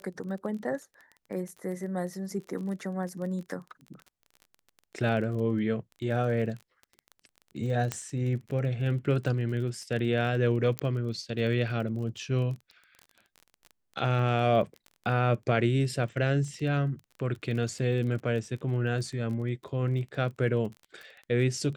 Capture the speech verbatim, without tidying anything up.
que tú me cuentas, este se me hace un sitio mucho más bonito. Claro, obvio. Y a ver, y así, por ejemplo, también me gustaría, de Europa, me gustaría viajar mucho a, a París, a Francia, porque no sé, me parece como una ciudad muy icónica, pero he visto